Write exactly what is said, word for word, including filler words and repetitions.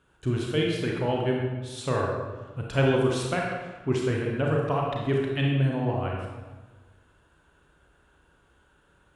To his face they called him Sir, a title of respect which they had never thought to give to any man alive.